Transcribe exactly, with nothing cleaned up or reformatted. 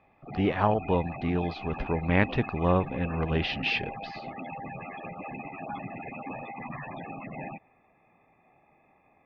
The album deals with romantic love and relationships.